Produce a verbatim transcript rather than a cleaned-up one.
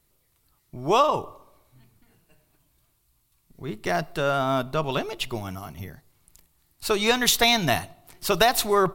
Whoa. We got a double image going on here. So you understand that. So that's where